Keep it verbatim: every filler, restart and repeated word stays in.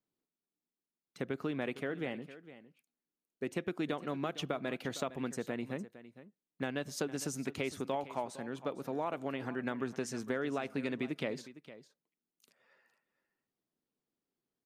typically Medicare Advantage. They typically don't know much about Medicare supplements, if anything. Now, so this isn't the case with all call centers, but with a lot of one eight hundred numbers, this is very likely going to be the case.